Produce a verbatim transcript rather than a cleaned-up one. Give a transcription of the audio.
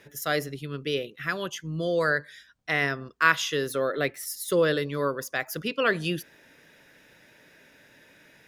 the size of the human being, how much more um, ashes or like soil in your respect. So people are used